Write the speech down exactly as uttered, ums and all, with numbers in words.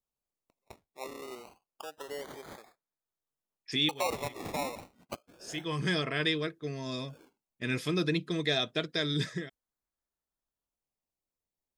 ¿Cómo podría decirse? Sí, igual. Sí, como medio raro, igual como... En el fondo tenéis como que adaptarte al...